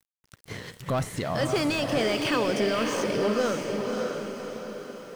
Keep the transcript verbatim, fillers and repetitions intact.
瓜小、啊。而且你也可以来看我这东西，我根本